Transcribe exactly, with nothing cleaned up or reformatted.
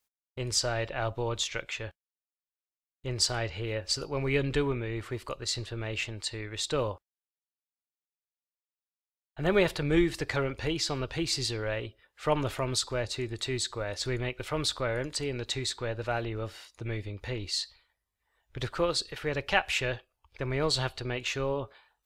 inside our board structure inside here, so that when we undo a move we've got this information to restore. And then we have to move the current piece on the pieces array from the from square to the to square, so we make the from square empty and the to square the value of the moving piece. But of course if we had a capture, then we also have to make sure